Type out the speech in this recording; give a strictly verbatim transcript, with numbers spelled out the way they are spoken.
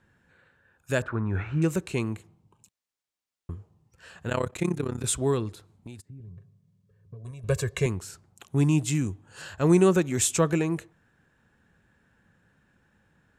that when you heal the king, and our kingdom in this world needs healing, but we need better kings. We need you. And we know that you're struggling